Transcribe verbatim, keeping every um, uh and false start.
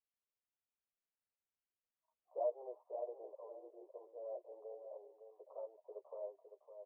Jasmine is stranded in Olympia, England, and succumbs to the plague. To the plague.